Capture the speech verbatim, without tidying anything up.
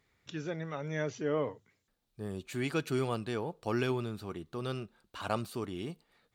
기자님 안녕하세요. 네, 주위가 조용한데요. 벌레 우는 소리 또는 바람 소리,